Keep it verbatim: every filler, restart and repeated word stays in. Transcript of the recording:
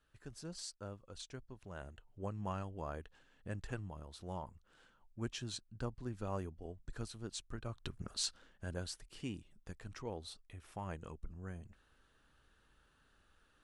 It consists of a strip of land one mile wide and ten miles long, which is doubly valuable because of its productiveness and as the key that controls a fine open range.